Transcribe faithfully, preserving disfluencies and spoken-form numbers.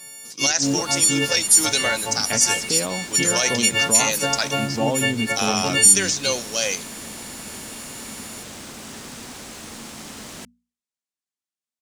The last four teams we played, two of them are in the top six, with the Vikings and the Titans. Uh, there's no way.